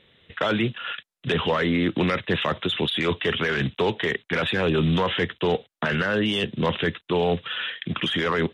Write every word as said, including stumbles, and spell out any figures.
Cali dejó ahí un artefacto explosivo que reventó, que gracias a Dios no afectó a nadie, no afectó, inclusive